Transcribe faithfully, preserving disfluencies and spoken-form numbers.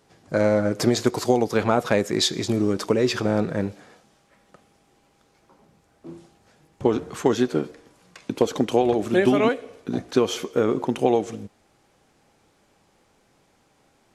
Uh, tenminste, de controle op rechtmatigheid is, is nu door het college gedaan. En... Voorzitter, het was controle over de doel. Het was uh, controle over de